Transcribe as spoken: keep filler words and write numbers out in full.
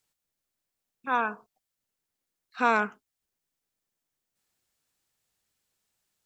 हाँ, हाँ।